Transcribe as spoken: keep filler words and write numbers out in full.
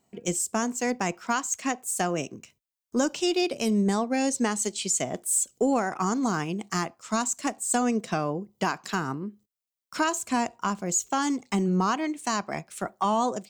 is sponsored by Crosscut Sewing. Located in Melrose, Massachusetts, or online at crosscut sewing co dot com, Crosscut offers fun and modern fabric for all of